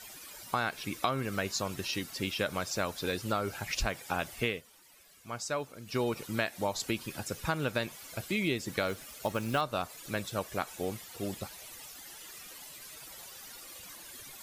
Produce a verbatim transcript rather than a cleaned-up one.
I actually own a Maison Deschutes t-shirt myself, so there's no hashtag ad here. Myself and George met while speaking at a panel event a few years ago of another mental health platform called the